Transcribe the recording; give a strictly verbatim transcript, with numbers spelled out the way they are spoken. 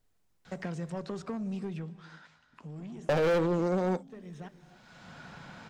sacarse fotos conmigo y yo, uy, está interesante.